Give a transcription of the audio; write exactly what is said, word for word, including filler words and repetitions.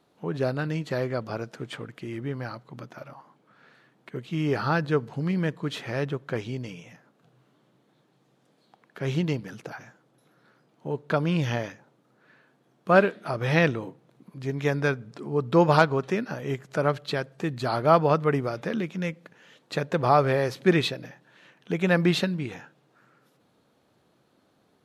वो जाना नहीं चाहेगा भारत को छोड़ के, ये भी मैं आपको बता रहा हूँ, क्योंकि यहाँ जो भूमि में कुछ है जो कहीं नहीं है, कहीं नहीं मिलता है, वो कमी है। पर अब हैं लोग जिनके अंदर वो दो भाग होते हैं ना, एक तरफ चैत्य जागा बहुत बड़ी बात है, लेकिन एक चैत्य भाव है, एस्पिरेशन है, लेकिन एम्बिशन भी है।